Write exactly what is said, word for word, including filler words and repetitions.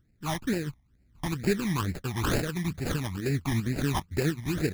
Like me, on a given month, over seventy percent of live T V shows get